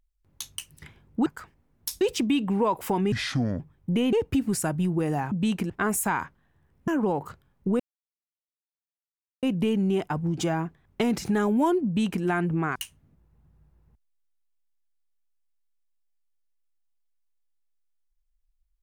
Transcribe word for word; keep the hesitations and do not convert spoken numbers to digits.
Which big rock formation dey people sabi wella? Big answer. That rock wey dey near Abuja and na one big landmark.